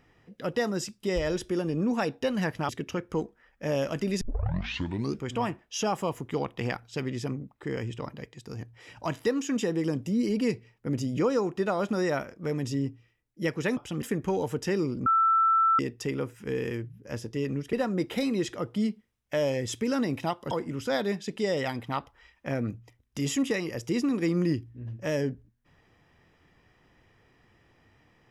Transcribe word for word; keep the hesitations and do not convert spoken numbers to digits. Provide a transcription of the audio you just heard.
Og dermed giver jeg alle spillerne, nu har I den her knap, I skal trykke på, øh, og det er ligesom sætter ned på historien, sørg for at få gjort det her, så vi ligesom kører historien der rigtigt sted her. Og dem synes jeg i virkeligheden, de er ikke, hvad man siger, jo jo, det er der også noget, jeg, hvad man siger, jeg kunne sagtens som finde på at fortælle et tale of, øh, altså det, nu skal det der mekanisk at give øh, spillerne en knap, og illustrere det, så giver jeg jer en knap. Um, det synes jeg, altså det er sådan en rimelig, mm. øh,